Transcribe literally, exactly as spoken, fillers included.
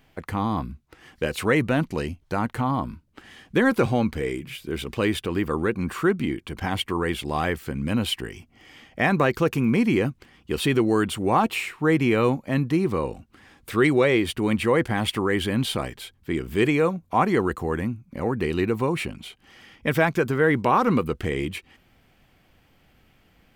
dot com. That's ray bentley dot com. There at the homepage, there's a place to leave a written tribute to Pastor Ray's life and ministry. And by clicking Media, you'll see the words Watch, Radio, and Devo. Three ways to enjoy Pastor Ray's insights via video, audio recording, or daily devotions. In fact, at the very bottom of the page,